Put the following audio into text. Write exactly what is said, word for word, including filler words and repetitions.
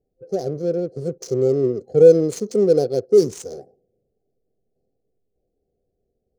그 안주를 계속 주는 그런 술집 문화가 꽤 있어요.